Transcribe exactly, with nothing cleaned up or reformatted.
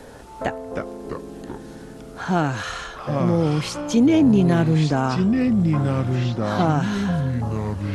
だはあ、もう七年になるんだ。七年になるんだ。はあ